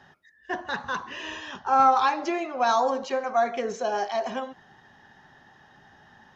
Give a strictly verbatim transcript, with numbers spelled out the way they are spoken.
uh, I'm doing well. Joan of Arc is uh, at home